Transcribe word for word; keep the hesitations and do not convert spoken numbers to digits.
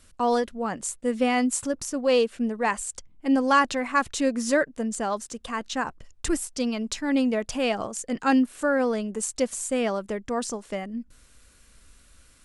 All at once, the van slips away from the rest, and the latter have to exert themselves to catch up, twisting and turning their tails and unfurling the stiff sail of their dorsal fin.